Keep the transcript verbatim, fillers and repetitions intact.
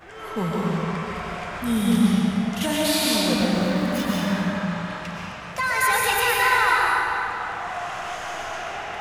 火，你专是我的梦想。大小姐驾到！